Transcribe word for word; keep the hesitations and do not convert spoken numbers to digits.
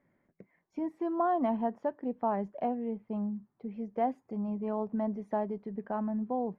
Since the miner had sacrificed everything to his destiny, the old man decided to become involved